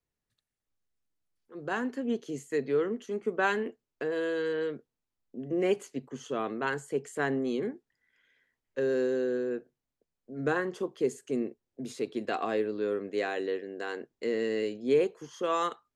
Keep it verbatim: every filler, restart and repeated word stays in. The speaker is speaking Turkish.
Ben tabii ki hissediyorum. Çünkü ben, eee, net bir kuşağım. Ben seksenliyim. Eee, ben çok keskin bir şekilde ayrılıyorum diğerlerinden. Eee, Y kuşağı